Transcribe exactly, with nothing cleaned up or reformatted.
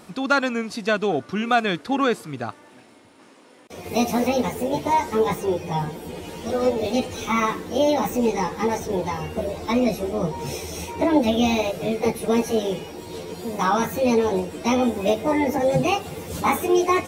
또 다른 응시자도 불만을 토로했습니다. 네, 전생이 맞습니까? 안 맞습니까? 그럼 이게 다 예 왔습니다, 안 왔습니다. 알려주고 그럼 되게 일단 주관식 나왔으면은 내가 몇 번을 썼는데 맞습니다,